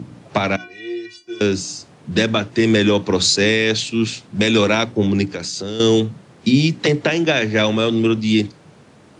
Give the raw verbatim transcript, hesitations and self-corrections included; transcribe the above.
parar estas, debater melhor processos, melhorar a comunicação e tentar engajar o maior número de